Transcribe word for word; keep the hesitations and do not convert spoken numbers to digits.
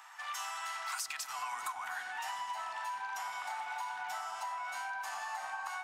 Let's get to the lower quarter.